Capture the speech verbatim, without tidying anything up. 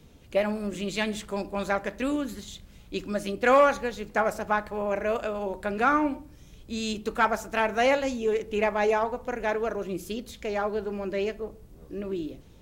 que eram uns engenhos com, com os alcatruzes e com umas entrosgas, e estava-se a vaca ou o cangão, e tocava-se atrás dela e tirava a água para regar o arroz em sítios, que a água do Mondego não ia.